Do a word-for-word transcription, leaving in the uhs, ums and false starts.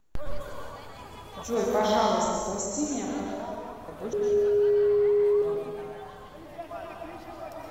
Джой, пожалуйста, прости меня.